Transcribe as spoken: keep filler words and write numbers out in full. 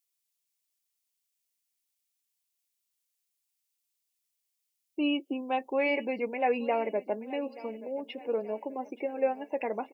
Sí, sí, me acuerdo, yo me la vi, la verdad también me gustó mucho, pero no, como así que no le van a sacar más